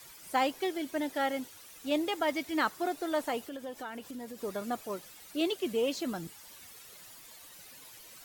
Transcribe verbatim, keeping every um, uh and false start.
Cycle വിൽപ്പനക്കാരൻ എന്റെ ബജറ്റിന് അപ്പുറത്തുള്ള സൈക്കിളുകൾ കാണിക്കുന്നത് തുടർന്നപ്പോൾ എനിക്ക് ദേഷ്യം വന്നു.